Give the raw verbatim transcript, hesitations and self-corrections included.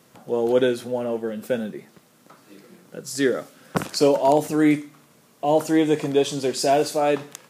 Well, what is one over infinity? That's zero. So all three, all three of the conditions are satisfied.